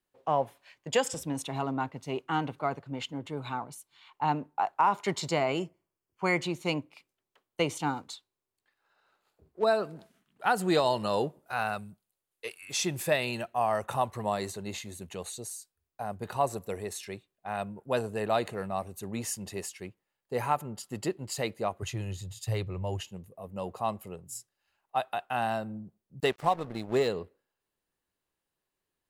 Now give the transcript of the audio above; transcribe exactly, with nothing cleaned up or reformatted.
of the Justice Minister, Helen McEntee, and of Garda Commissioner Drew Harris. Um, after today, where do you think they stand? Well, as we all know, um, Sinn Féin are compromised on issues of justice uh, because of their history. Um, whether they like it or not, it's a recent history. They haven't, they didn't take the opportunity to table a motion of, of no confidence. I, I, um, they probably will.